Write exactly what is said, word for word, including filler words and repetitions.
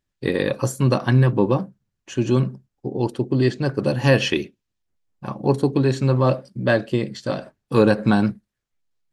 Ee, aslında anne baba çocuğun o ortaokul yaşına kadar her şeyi. Ya ortaokul yaşında ba- belki işte öğretmen,